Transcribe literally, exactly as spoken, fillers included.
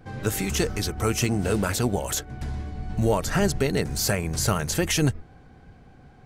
The future is approaching no matter what. What has been insane science fiction